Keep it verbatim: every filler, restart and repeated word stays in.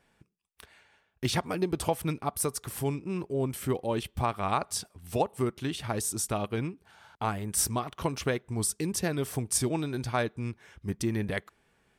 Ich habe mal den betroffenen Absatz gefunden und für euch parat. Wortwörtlich heißt es darin, ein Smart Contract muss interne Funktionen enthalten, mit denen der